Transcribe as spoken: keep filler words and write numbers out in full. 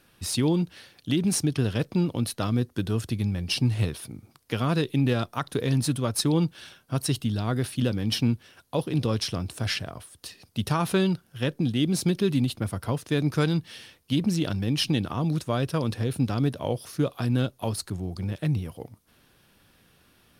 Mission: Lebensmittel retten und damit bedürftigen Menschen helfen. Gerade in der aktuellen Situation hat sich die Lage vieler Menschen auch in Deutschland verschärft. Die Tafeln retten Lebensmittel, die nicht mehr verkauft werden können, geben sie an Menschen in Armut weiter und helfen damit auch für eine ausgewogene Ernährung.